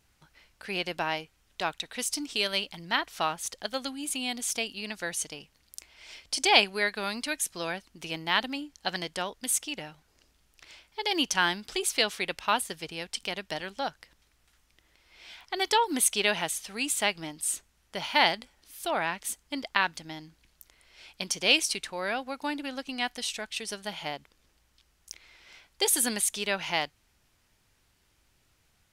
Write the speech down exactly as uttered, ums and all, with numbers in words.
created by Doctor Kristen Healy and Matt Faust of the Louisiana State University. Today we're going to explore the anatomy of an adult mosquito. At any time, please feel free to pause the video to get a better look. An adult mosquito has three segments: the head, thorax, and abdomen. In today's tutorial, we're going to be looking at the structures of the head. This is a mosquito head.